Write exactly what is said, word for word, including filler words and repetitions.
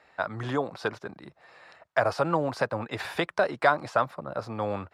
ja, million selvstændige. Er der så nogen, sat nogle effekter i gang i samfundet? Altså nogle